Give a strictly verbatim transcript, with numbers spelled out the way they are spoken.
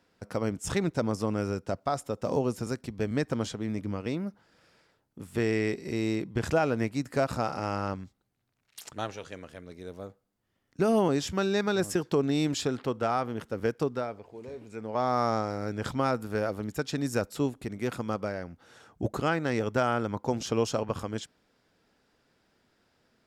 כמה הם צריכים את המזון הזה, את הפסטה, את האורז הזה, כי באמת המשאבים נגמרים. ובכלל, אני אגיד ככה... מה הם שולחים לכם, נגיד, אבל? לא, יש מלא מלא סרטונים של תודעה ומכתבי תודעה וכו', וזה נורא נחמד, אבל מצד שני זה עצוב, כי אני אגיד לך מה הבעיה היום. אוקראינה ירדה למקום שלוש, ארבע, חמש